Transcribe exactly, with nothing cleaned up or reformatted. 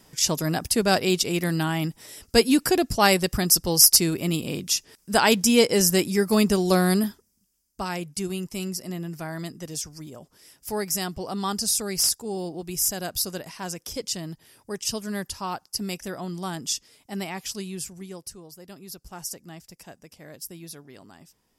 children up to about age eight or nine, but you could apply the principles to any age. The idea is that you're going to learn by doing things in an environment that is real. For example, a Montessori school will be set up so that it has a kitchen where children are taught to make their own lunch, and they actually use real tools. They don't use a plastic knife to cut the carrots. They use a real knife.